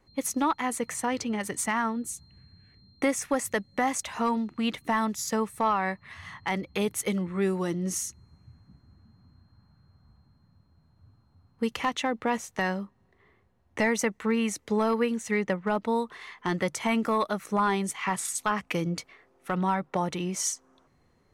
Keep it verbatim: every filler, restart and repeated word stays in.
It's not as exciting as it sounds. This was the best home we'd found so far, and it's in ruins. We catch our breath, though. There's a breeze blowing through the rubble, and the tangle of lines has slackened from our bodies.